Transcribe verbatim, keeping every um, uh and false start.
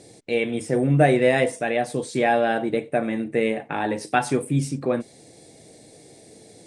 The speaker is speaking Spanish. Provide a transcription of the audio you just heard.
Eh, mi segunda idea estaría asociada directamente al espacio físico.